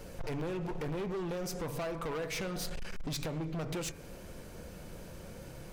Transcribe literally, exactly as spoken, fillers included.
enable, enable lens profile corrections which can make materials